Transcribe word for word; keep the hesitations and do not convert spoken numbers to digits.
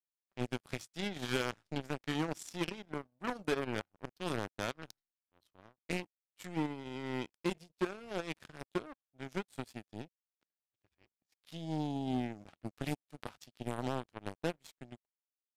et de prestige, nous accueillons Cyril Blondel autour de la table. Bonsoir. Et tu es éditeur et créateur de jeux de société, ce qui nous plaît tout particulièrement autour de la table, puisque nous